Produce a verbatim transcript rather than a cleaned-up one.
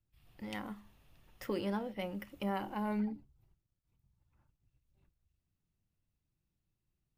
Yeah. Taught you another thing. Yeah. Um,